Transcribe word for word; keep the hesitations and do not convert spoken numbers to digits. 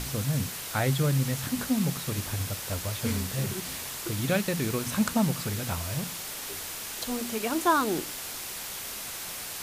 저는 아이조아님의 상큼한 목소리 반갑다고 하셨는데 그 일할 때도 이런 상큼한 목소리가 나와요? 저는 되게 항상